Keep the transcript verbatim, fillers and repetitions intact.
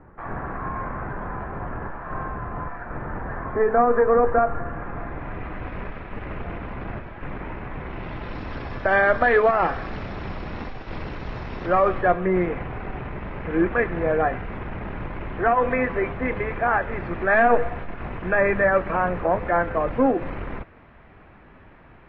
พี่น้องที่เคารพครับแต่ไม่ว่าเราจะมีหรือไม่มีอะไรเรามีสิ่งที่มีค่าที่สุดแล้วในแนวทางของการต่อสู้